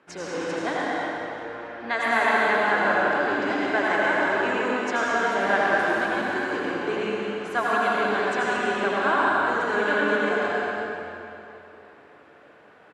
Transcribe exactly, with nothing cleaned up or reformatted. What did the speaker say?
Chờ về trái đất. NASA đang thảo luận các lý thuyết và giải pháp tối ưu cho từng giai đoạn của sứ mệnh nhận thức tiểu hành tinh sau khi nhận được hàng trăm ý kiến đóng góp từ giới đồng nghiên cứu.